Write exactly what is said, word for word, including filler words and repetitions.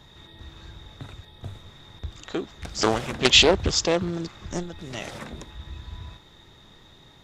Cool. So when he picks you up, you'll stab him in the, in the neck.